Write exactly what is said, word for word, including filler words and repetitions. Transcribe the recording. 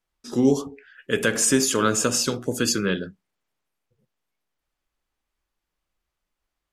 Ce cours est axé sur l'insertion professionnelle.